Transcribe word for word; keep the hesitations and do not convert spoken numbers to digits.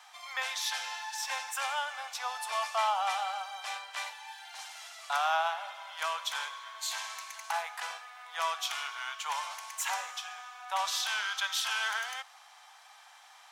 没实现怎能就作罢？爱要珍惜，爱更要执着，才知道是真是